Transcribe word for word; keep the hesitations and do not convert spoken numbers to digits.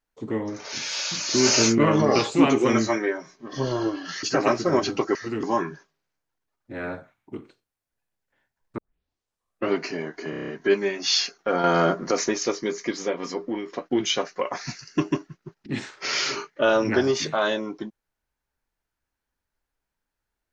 Gut, dann oh, darfst du anfangen. Runde von mir. Oh, ich darf anfangen, aber ich habe doch gewonnen. Ja, gut. Okay, okay. Bin ich. Äh, das nächste, was mir jetzt gibt, ist einfach so un unschaffbar. ähm, bin ich ein. Bin